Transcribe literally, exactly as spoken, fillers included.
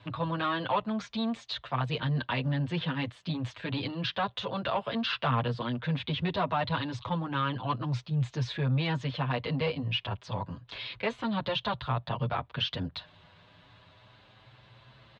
kommunalen Ordnungsdienst, quasi einen eigenen Sicherheitsdienst für die Innenstadt, und auch in Stade sollen künftig Mitarbeiter eines kommunalen Ordnungsdienstes für mehr Sicherheit in der Innenstadt sorgen. Gestern hat der Stadtrat darüber abgestimmt.